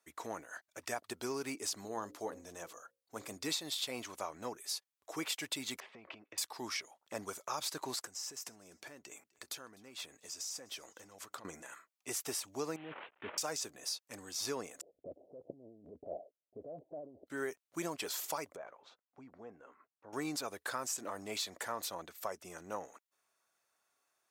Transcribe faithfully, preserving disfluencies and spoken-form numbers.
Corner, adaptability is more important than ever. When conditions change without notice, quick strategic thinking is crucial. And with obstacles consistently impending, determination is essential in overcoming them. It's this willingness, decisiveness, and resilience that sets Marines apart. With our fighting spirit, we don't just fight battles, we win them. Marines are the constant our nation counts on to fight the unknown.